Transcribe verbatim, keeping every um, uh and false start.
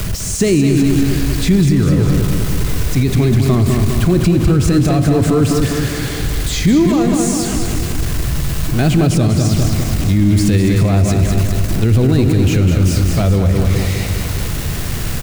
save two zero to get twenty percent off. twenty percent off your first two months. Mastermind Stocks, you stay classy. There's a link in the show notes, by the way.